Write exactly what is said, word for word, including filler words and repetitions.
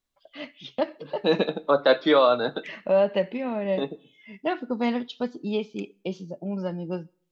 Ou até pior, né? Ou até pior, é. Não, eu fico vendo, tipo assim, e esse, esses, uns amigos